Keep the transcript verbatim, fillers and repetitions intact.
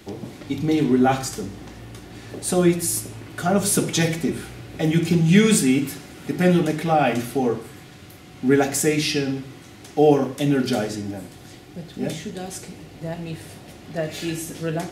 it may relax them. So it's kind of subjective, and you can use it, depending on the client, for relaxation or energizing them. But we yeah? should ask them if that is relaxing.